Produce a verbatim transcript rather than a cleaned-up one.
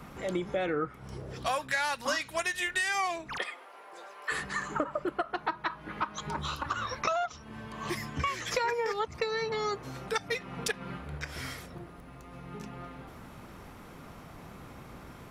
any better. Oh God, Link, what did you do? Jagger, what's going on?